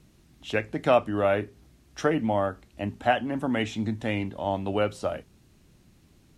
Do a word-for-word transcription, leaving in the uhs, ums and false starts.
Check the copyright, trademark, and patent information contained on the website.